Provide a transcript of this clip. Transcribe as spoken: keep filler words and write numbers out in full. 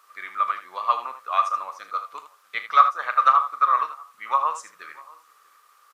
පිරිමි ළමයි විවාහ වුණොත් ආසන්න වශයෙන් ගත්තොත් එක් ලක්ෂ හැට දහසක් විතර අලුත් විවාහ සිද්ධ වෙනවා.